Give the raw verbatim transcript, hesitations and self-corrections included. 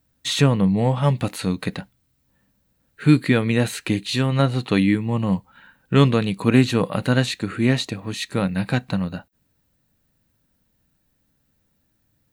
師匠の猛反発を受けた。風紀を乱す劇場などというものをロンドンにこれ以上新しく増やしてほしくはなかったのだ。